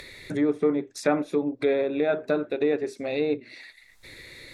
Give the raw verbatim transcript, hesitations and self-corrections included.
فيو، سونيك، سامسونج، اللي هي التالتة ديت اسمها ايه؟